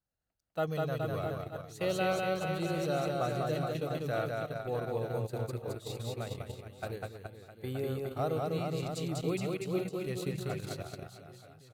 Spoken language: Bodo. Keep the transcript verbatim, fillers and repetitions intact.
तामिलनाडुआ से लाख थामजि रोजा बाजिदाइन किल'मिटार बर्ग ओनसोलफोरखौ सिङाव लायो आरो बेयो भारतनि नैथि बयनिख्रुइबो देरसिन हादोरसा।